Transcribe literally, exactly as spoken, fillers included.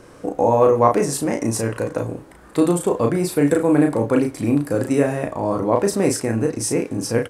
और वापस इसमें इंसर्ट करता हूँ। तो दोस्तों अभी इस फ़िल्टर को मैंने प्रॉपर्ली क्लीन कर दिया है और वापस मैं इसके अंदर इसे इंसर्ट